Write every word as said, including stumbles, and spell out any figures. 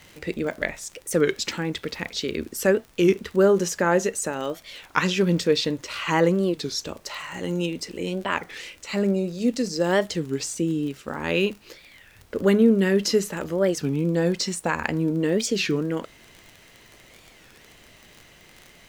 put you at risk. So it's trying to protect you. So it will disguise itself as your intuition telling you to stop, telling you to lean back, telling you you deserve to receive, right? But when you notice that voice, when you notice that and you notice you're not